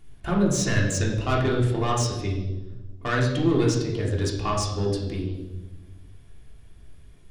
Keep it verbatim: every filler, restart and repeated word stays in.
Common sense and popular philosophy are as dualistic as it is possible to be.